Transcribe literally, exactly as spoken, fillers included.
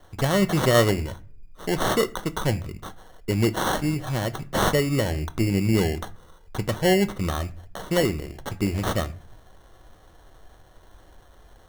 Guy's area was fit for comfort, in which he had so long been immured to behold the man claiming to be his son.